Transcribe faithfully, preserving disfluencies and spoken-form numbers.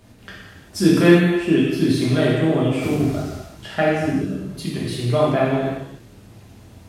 字根是字形类中文输入法，拆字的基本形状单位。